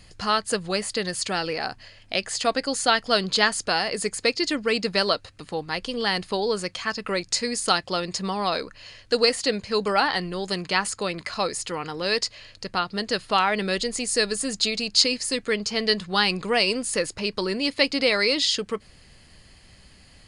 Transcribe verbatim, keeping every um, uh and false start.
Parts of Western Australia. Ex-tropical cyclone Jasper is expected to redevelop before making landfall as a Category two cyclone tomorrow. The Western Pilbara and Northern Gascoyne coast are on alert. Department of Fire and Emergency Services Duty Chief Superintendent Wayne Green says people in the affected areas should prepare